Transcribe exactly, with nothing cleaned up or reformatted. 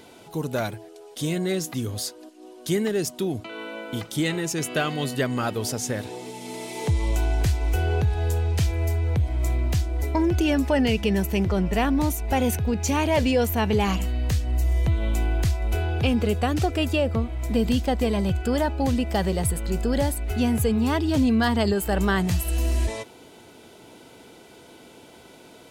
Recordar quién es Dios, quién eres tú y quiénes estamos llamados a ser. Un tiempo en el que nos encontramos para escuchar a Dios hablar. Entre tanto que llego, dedícate a la lectura pública de las Escrituras y a enseñar y animar a los hermanos.